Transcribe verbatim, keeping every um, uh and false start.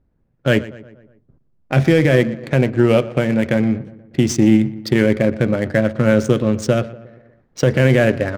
like I feel like I kind of grew up playing like on P C too. Like I played Minecraft when I was little and stuff, so I kind of got it down.